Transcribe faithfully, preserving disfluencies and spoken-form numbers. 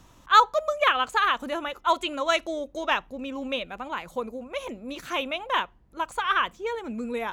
เอาก็มึงอยากรักสะอาดคนเดียวทำไมเอาจริงนะเว้ยกูกูแบบกูมีรูมเมทมาตั้งหลายคนกูไม่เห็นมีใครแม่งแบบรักสะอาดที่อะไรเหมือนมึงเลยอะ